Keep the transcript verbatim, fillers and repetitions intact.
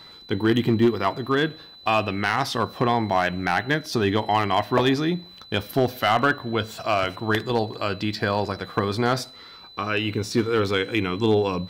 The grid, you can do it without the grid. Uh, the masks are put on by magnets, so they go on and off real easily. They have full fabric with uh, great little uh, details like the crow's nest. Uh, you can see that there's a you know little uh,